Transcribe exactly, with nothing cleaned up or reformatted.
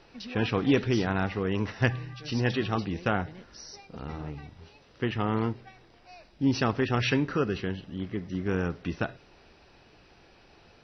选手叶佩妍来说，应该今天这场比赛，嗯、呃，非常印象非常深刻的选一个一个比赛。